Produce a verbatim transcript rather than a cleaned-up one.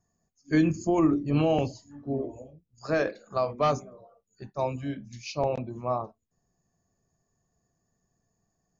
Une foule immense couvrait la vaste étendue du champ de Mars.